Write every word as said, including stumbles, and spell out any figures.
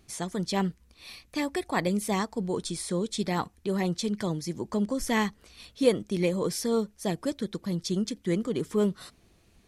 sáu phần trăm. Theo kết quả đánh giá của Bộ Chỉ số Chỉ đạo điều hành trên Cổng Dịch vụ Công Quốc gia, hiện tỷ lệ hồ sơ giải quyết thủ tục hành chính trực tuyến của địa phương